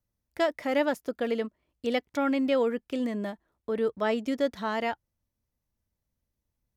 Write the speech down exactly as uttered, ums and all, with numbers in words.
മിക്ക ഖരവസ്തുക്കളിലും ഇലക്ട്രോണിന്റെ ഒഴുക്കിൽ നിന്ന് ഒരു വൈദ്യുതധാര